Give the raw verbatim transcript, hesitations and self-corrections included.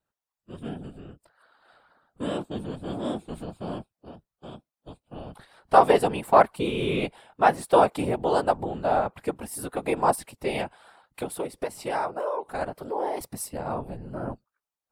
Talvez eu me enforque, mas estou aqui rebolando a bunda, porque eu preciso que alguém mostre que tenha, que eu sou especial. Não, cara, tu não é especial, velho, não.